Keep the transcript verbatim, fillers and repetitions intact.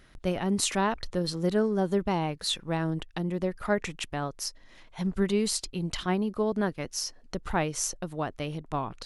They unstrapped those little leather bags round under their cartridge belts and produced in tiny gold nuggets the price of what they had bought.